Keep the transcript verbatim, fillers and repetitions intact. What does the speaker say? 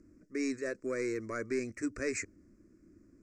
be that way and by being too patient.